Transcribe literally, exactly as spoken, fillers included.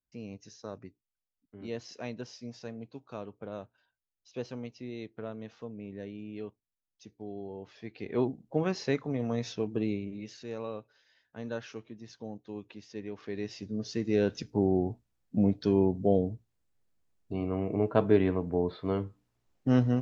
ciente, sabe? E Hum. é- ainda assim sai muito caro para, especialmente para minha família. E eu, tipo, eu fiquei, eu conversei com minha mãe sobre isso e ela ainda achou que o desconto que seria oferecido não seria, tipo, muito bom. Sim, não, não caberia no bolso, né?